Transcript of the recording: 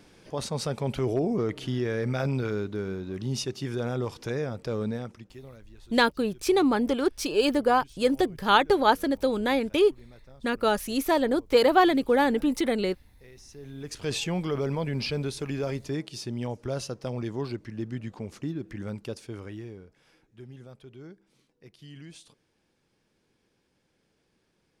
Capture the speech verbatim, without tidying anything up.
trois cent cinquante euros euh, qui émanent de, de l'initiative d'Alain Lortet, un Tahonais impliqué dans la vie associative. నాకు ఇచ్చిన మందులు చేదుగా ఎంత ఘాటు వాసనతో ఉన్నాయంటే నాకు ఆ సీసాలను తెరవాలని కూడా అనిపించడం లేదు. C'est l'expression globalement d'une chaîne de solidarité qui s'est mise en place à Thaon-les-Vosges depuis le début du conflit, depuis le vingt-quatre février deux mille vingt-deux, et qui illustre